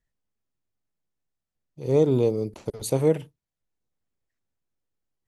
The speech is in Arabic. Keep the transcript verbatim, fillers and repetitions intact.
ايه اللي انت مسافر؟